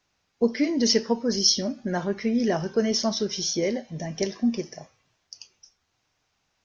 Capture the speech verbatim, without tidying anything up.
Aucune de ces propositions n'a recueilli la reconnaissance officielle d'un quelconque État.